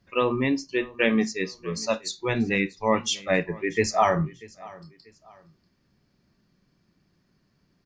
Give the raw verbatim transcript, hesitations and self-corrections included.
Several Main Street premises were subsequently torched by the British Army.